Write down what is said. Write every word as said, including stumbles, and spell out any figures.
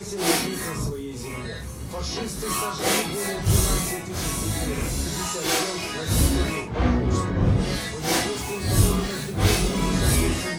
на своей земле. Фашисты сожгли более двенадцати тысяч детей, пятьдесят лет на территории Поволжья.